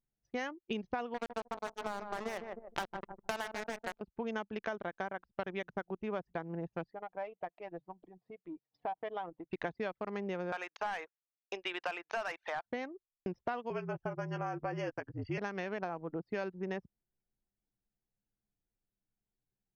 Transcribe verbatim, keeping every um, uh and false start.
Instal govern la llei, acceptar la carrera que es puguin aplicar els recàrrecs per via executiva si l'administració no acredita que des d'un principi s'ha fet la notificació de forma individualitzada, individualitzada i fefaent. Instar el govern de Cerdanyola del Vallès a exigir a l'A M E B la devolució dels diners